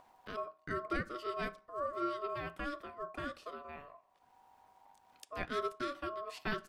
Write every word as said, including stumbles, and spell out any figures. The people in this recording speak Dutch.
En dat is inderdaad hoe wil je er naar kijken? Hoe kijk je ernaar? Nou, in het ingang beschrijft